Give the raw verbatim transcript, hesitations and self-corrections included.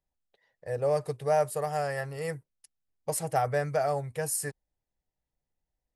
اللي هو كنت بقى بصراحة يعني ايه، بصحى تعبان بقى ومكسل.